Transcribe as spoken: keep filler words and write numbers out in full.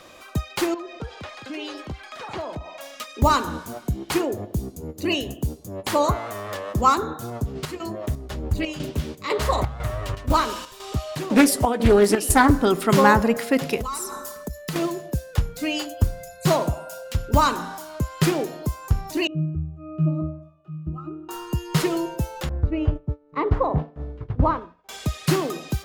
two, three, four. One, two, three, four. One, two, three, and four. One, two. This audio is a sample from four. Maverick Fit Kids. One, two, three, four. One, two, three, four. One, two, three, and four. One.